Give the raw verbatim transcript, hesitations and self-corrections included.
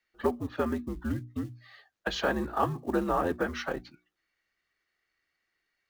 glockenförmigen Blüten erscheinen am oder nahe beim Scheitel.